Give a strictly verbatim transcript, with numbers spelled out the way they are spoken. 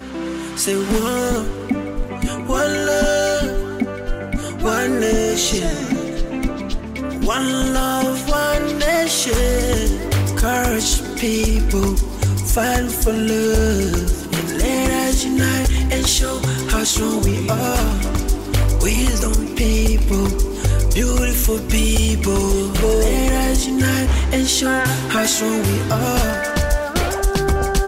Say one, one love, one nation. One love, one nation. Courage, people, fight for love. And let us unite and show how strong we are. Wisdom, people, beautiful people. Let us unite and show how strong we are.